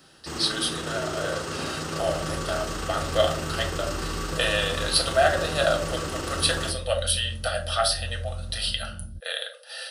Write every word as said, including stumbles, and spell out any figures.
De søskende, øh, og der er mange børn omkring dig. Øh, så du mærker det her potentielle syndrom, at sige, der er et pres hen imod det her.